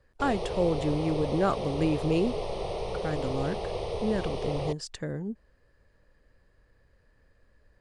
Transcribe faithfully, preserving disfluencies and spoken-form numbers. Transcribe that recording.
"I told you you would not believe me," cried the Lark, nettled in his turn.